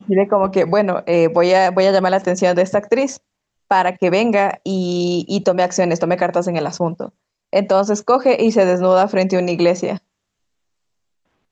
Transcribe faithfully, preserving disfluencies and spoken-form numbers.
Dile como que, bueno, eh, voy a, voy a llamar la atención de esta actriz para que venga y, y tome acciones, tome cartas en el asunto. Entonces coge y se desnuda frente a una iglesia.